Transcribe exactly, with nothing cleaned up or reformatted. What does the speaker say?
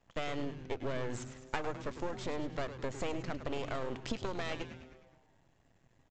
Then it was, I worked for Fortune, but the same company owned People Mag.